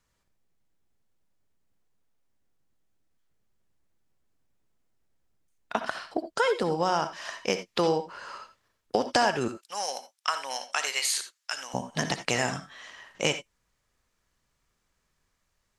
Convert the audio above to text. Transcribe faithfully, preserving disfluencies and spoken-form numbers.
あ、北海道は、えっと、小樽の、あの、あれです。あの、なんだっけな。え